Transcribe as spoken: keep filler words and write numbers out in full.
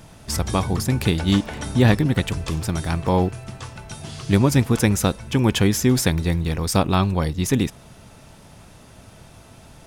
十八號星期二，亦係今日嘅重點新聞簡報。聯邦政府證實將會取消承認耶路撒冷為以色列